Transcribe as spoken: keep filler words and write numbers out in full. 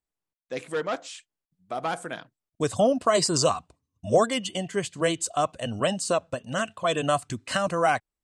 Thank you very much. Bye-bye for now. With home prices up, mortgage interest rates up, and rents up, but not quite enough to counteract